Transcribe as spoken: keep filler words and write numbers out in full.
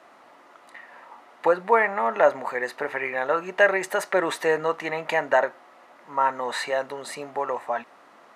Pues bueno, las mujeres preferirán a los guitarristas, pero ustedes no tienen que andar manoseando un símbolo fálico.